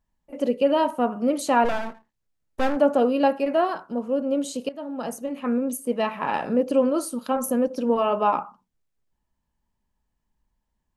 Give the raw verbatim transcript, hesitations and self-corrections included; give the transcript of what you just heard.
متر كده، فبنمشي على باندا طويلة كده. المفروض نمشي كده، هم قاسمين حمام السباحة متر ونص وخمسة متر ورا بعض.